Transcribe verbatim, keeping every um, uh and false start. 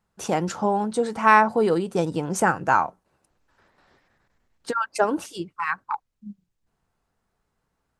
填充，就是它会有一点影响到，就整体还好。